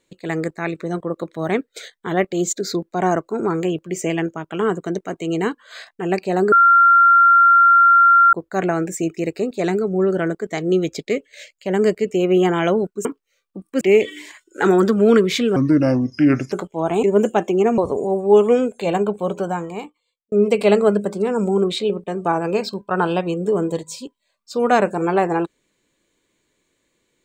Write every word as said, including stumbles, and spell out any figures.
கிழங்கு தாளிப்பு தான் கொடுக்க போகிறேன். நல்லா டேஸ்ட்டு சூப்பராக இருக்கும். வாங்க எப்படி செய்யலான்னு பார்க்கலாம். அதுக்கு வந்து பார்த்திங்கன்னா நல்லா கிழங்கு குக்கரில் வந்து சேர்த்திருக்கேன். கிழங்கு மூழ்கிற அளவுக்கு தண்ணி வச்சுட்டு கிழங்குக்கு தேவையான அளவு உப்பு உப்பு நம்ம வந்து மூணு விசில் வந்து நான் விட்டு எடுத்துக்க போகிறேன். இது வந்து பார்த்திங்கன்னா ஒவ்வொரு கிழங்கு பொறுத்து தாங்க. இந்த கிழங்கு வந்து பார்த்திங்கன்னா நான் மூணு விசில் விட்டு வந்து பாருங்க சூப்பராக நல்லா வெந்து வந்துருச்சு. சூடாக இருக்கிறனால அதனால்